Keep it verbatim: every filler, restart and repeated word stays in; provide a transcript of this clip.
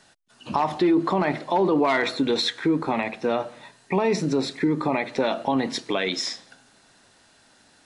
After you connect all the wires to the screw connector, place the screw connector on its place.